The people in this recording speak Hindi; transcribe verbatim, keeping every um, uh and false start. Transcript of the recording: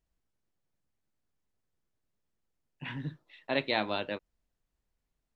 अरे क्या बात है।